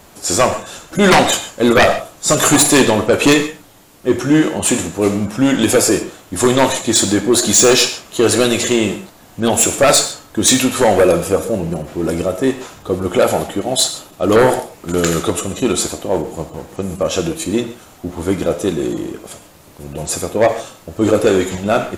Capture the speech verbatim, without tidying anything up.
C'est simple. Plus l'encre, elle va s'incruster dans le papier, et plus, ensuite, vous ne pourrez plus l'effacer. Il faut une encre qui se dépose, qui sèche, qui reste bien écrit, mais en surface, que si toutefois on va la faire fondre, bien on peut la gratter, comme le claf en l'occurrence, alors, le, comme ce qu'on écrit, le Sefer Torah, vous prenez une paracha de Tfilin, vous pouvez gratter les... Enfin, dans le Sefer Torah, on peut gratter avec une lame, et